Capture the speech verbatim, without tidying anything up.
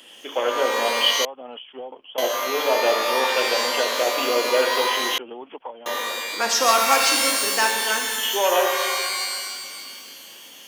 خارج از دانشگاه دانشجوها ساعتی و در روز خدمت که از ساعت یازده صبح شروع شده بود رو پایان بود. و شعارها چی بود دقیقاً؟ شعارها